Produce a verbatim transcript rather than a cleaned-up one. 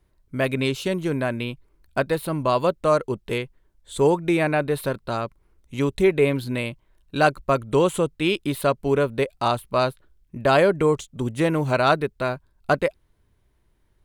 Magnesian ਯੂਨਾਨੀ ਅਤੇ ਸੰਭਾਵਤ ਤੌਰ ਉੱਤੇ ਸੋਗਡੀਆਨਾ ਦੇ ਸਰਤਾਪ ਯੂਥੀਡੇਮਸ ਨੇ ਲਗਭਗ ਦੋ ਸੌ ਤੀਹ ਈਸਾ ਪੂਰਵ ਦੇ ਆਸਪਾਸ ਡਾਇਓਡੋਟਸ ਦੂਜੇ ਨੂੰ ਹਰਾ ਦਿੱਤਾ ਅਤੇ